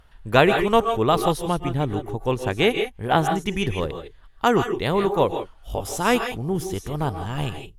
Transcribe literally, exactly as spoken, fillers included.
গাড়ীখনত ক'লা চশমা পিন্ধা লোকসকল চাগে ৰাজনীতিবিদ হয় আৰু তেওঁলোকৰ সঁচাই কোনো চেতনা নাই।